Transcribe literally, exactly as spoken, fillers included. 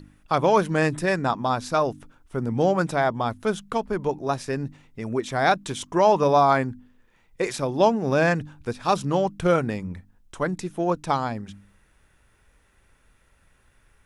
I've always maintained that myself, from the moment I had my first copybook lesson in which I had to scrawl the line, "It's a long lane that has no turning," twenty-four times.